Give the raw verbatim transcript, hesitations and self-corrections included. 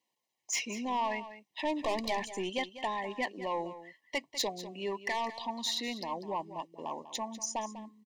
此外，香港也是一帶一路的重要交通樞紐和物流中心。